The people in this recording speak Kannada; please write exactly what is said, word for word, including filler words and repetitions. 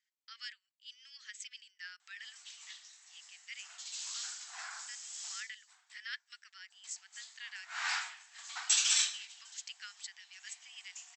ಅವರು ಇನ್ನೂ ಹಸಿವಿನಿಂದ ಬಳಲುತ್ತಿಲ್ಲ, ಏಕೆಂದರೆ ಅವರು ಮಾಡಲು ಧನಾತ್ಮಕವಾಗಿ ಸ್ವತಂತ್ರರಾಗಿದ್ದಾರೆ. ಪೌಷ್ಟಿಕಾಂಶದ ವ್ಯವಸ್ಥೆ ಇರಲಿಲ್ಲ.